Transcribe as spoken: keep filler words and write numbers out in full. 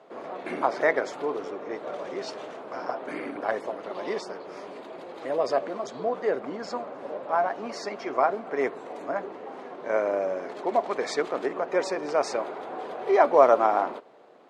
As regras todas do direito trabalhista, da reforma trabalhista, elas apenas modernizam para incentivar o emprego, né? Como aconteceu também com a terceirização. E agora, na,